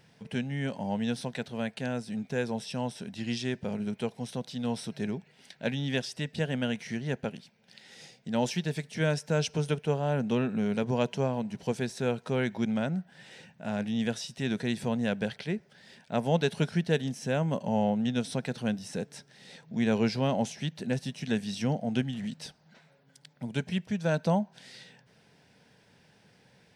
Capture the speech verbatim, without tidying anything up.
obtenu en mille neuf cent quatre-vingt-quinze une thèse en sciences dirigée par le docteur Konstantinos Sotelo à l'université Pierre et Marie Curie à Paris. Il a ensuite effectué un stage postdoctoral dans le laboratoire du professeur Coy Goodman à l'université de Californie à Berkeley, avant d'être recruté à l'INSERM en mille neuf cent quatre-vingt-dix-sept, où il a rejoint ensuite l'Institut de la Vision en deux mille huit. Donc depuis plus de vingt ans,